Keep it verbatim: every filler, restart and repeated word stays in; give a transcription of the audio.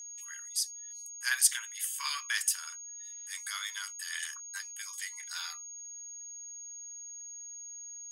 queries. That is going to be far better than going out there and building a